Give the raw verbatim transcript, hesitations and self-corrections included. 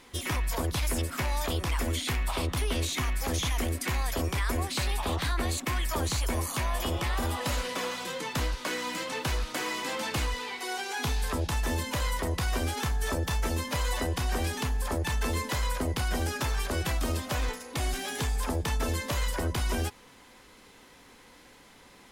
خب با کسی کاری نباشه، توی شب و شب تاری نباشه، همش گل باشه و خاری نباشه.